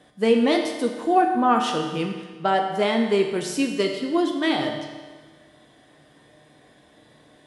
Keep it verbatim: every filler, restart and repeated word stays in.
They meant to court-martial him, but then they perceived that he was mad.